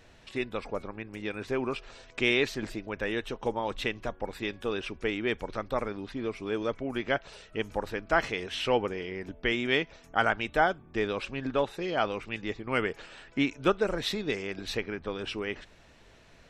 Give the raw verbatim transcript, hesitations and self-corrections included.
doscientos cuatro mil millones de euros, que es el cincuenta y ocho coma ochenta por ciento de su P I B. Por tanto, ha reducido su deuda pública en porcentaje sobre el P I B a la mitad de dos mil doce a dos mil diecinueve. ¿Y dónde reside el secreto de su éxito?